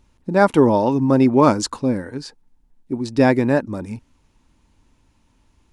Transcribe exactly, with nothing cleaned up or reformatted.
And after all, the money was Claire's. It was Dagonet money.